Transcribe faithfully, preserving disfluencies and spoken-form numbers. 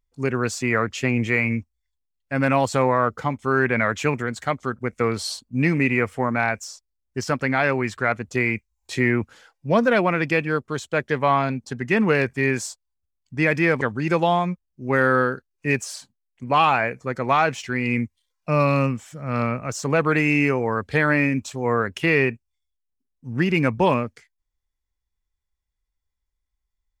literacy are changing, and then also our comfort and our children's comfort with those new media formats is something I always gravitate to. One that I wanted to get your perspective on to begin with is the idea of a read along where it's live, like a live stream of uh, a celebrity or a parent or a kid reading a book.